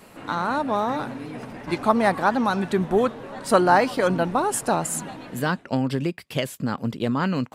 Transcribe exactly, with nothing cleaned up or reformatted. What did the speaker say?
Aber die kommen ja gerade mal mit dem Boot zur Leiche und dann war's das. Sagt Angelique Kästner und ihr Mann und